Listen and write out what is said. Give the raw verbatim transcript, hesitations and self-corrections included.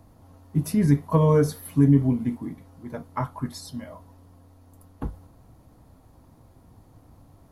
It is a colorless flammable liquid with an acrid smell.